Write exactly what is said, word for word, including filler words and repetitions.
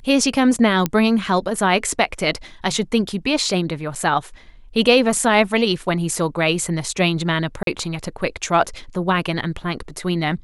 Here she comes now, bringing help as I expected. I should think you'd be ashamed of yourself." He gave a sigh of relief when he saw Grace and the strange man approaching at a quick trot, the wagon and plank between them.